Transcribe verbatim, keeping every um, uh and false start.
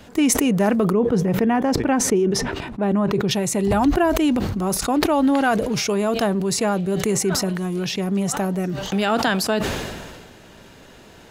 Attīstīt darba grupas definētās prasības. Vai notikušais ir ļaunprātība? Valsts kontrole norāda, uz šo jautājumu būs jāatbild tiesību sargājošajām iestādēm. Jautājums, vai